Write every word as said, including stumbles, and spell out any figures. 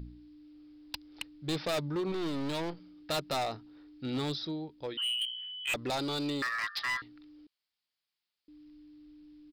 Befa bluni nyo tata nosu o ablana ni